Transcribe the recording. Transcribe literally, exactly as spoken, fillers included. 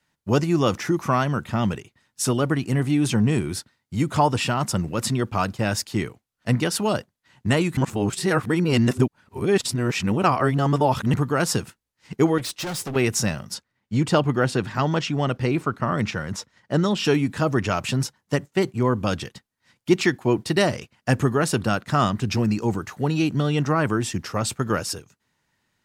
Whether you love true crime or comedy, celebrity interviews or news, you call the shots on what's in your podcast queue. And guess what? Now you can Progressive. It works just the way it sounds. You tell Progressive how much you want to pay for car insurance, and they'll show you coverage options that fit your budget. Get your quote today at Progressive dot com to join the over twenty-eight million drivers who trust Progressive.